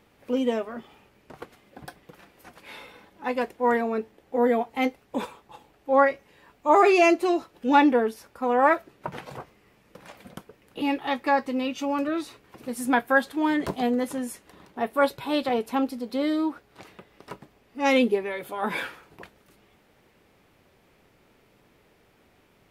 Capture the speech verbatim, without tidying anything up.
bleed over. I got the Oreo, Oreo and Ori, Oriental Wonders color art. And I've got the Nature Wonders. This is my first one, and this is my first page I attempted to do. I didn't get very far.